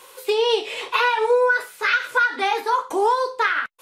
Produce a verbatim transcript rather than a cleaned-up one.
Sim, é uma safadeza oculta!